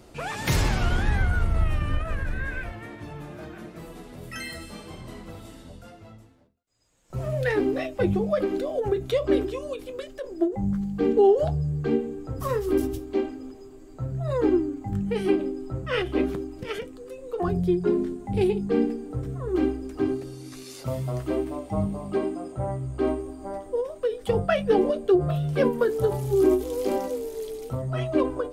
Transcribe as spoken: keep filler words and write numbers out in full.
Này mà chú anh chú mình chết mình chú chỉ biết tầm bố bố có gì bị cho bay rồi tụi mình em mình bay rồi mình